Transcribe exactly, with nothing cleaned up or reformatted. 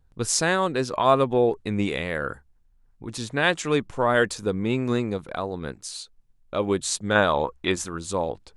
The sound is audible in the air, which is naturally prior to the mingling of elements, of which smell is the result.